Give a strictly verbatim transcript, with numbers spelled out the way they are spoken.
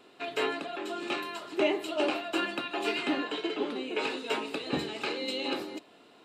That's all.